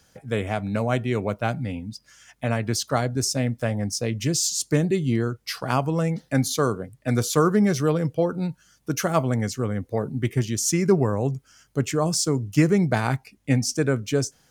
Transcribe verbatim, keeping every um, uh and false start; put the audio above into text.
They have no idea what that means. And I describe the same thing and say, just spend a year traveling and serving. And the serving is really important. The traveling is really important because you see the world, but you're also giving back instead of just